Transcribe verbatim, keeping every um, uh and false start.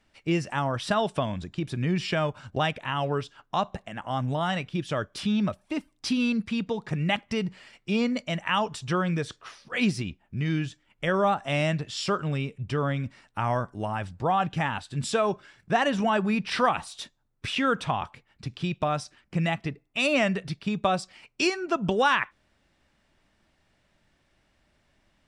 is our cell phones. It keeps a news show like ours up and online. It keeps our team of fifteen people connected in and out during this crazy news era, and certainly during our live broadcast. And so that is why we trust Pure Talk to keep us connected and to keep us in the black.